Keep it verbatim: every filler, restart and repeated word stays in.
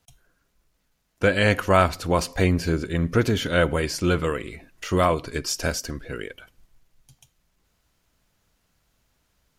The aircraft was painted in British Airways livery throughout its testing period.